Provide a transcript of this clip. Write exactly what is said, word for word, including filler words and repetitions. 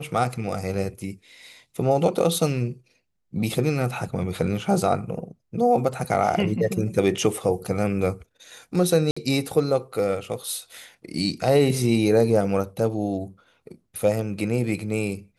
مش معاك المؤهلات دي. فالموضوع ده اصلا بيخليني اضحك، ما بيخلينيش ازعل، انه إن هو بضحك على العقليات اللي انت بتشوفها والكلام ده. مثلا يدخل لك آه، شخص ي- عايز يراجع مرتبه، فاهم، جنيه بجنيه،